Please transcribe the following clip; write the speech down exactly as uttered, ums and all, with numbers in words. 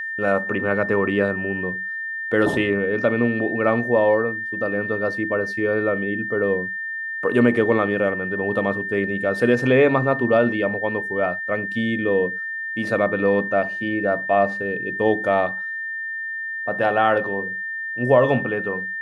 la primera categoría del mundo. Pero sí, él también un, un gran jugador, su talento es casi parecido al de Lamil, pero, pero yo me quedo con Lamil realmente, me gusta más su técnica. Se le, se le ve más natural, digamos, cuando juega, tranquilo, pisa la pelota, gira, pase, le toca, patea al arco. Un jugador completo.